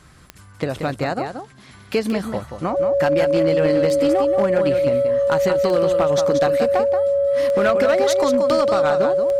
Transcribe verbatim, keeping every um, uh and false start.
¿Te lo has planteado? ¿Qué es mejor, no? ¿Cambiar dinero en el destino o en origen? ¿Hacer todos los pagos con tarjeta? Bueno, aunque vayas con todo pagado,